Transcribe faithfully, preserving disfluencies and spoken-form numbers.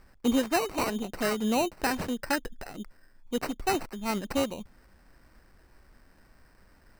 In his right hand he carried an old-fashioned carpet-bag, which he placed upon the table.